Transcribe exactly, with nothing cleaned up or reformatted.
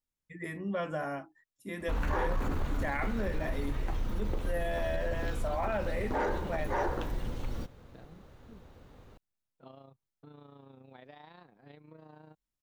Thế đến bao giờ chia được cái chán rồi lại vứt uh, xó ở đấy không về nữa. Đó. Ờ, ờ, ngoài ra em ờ,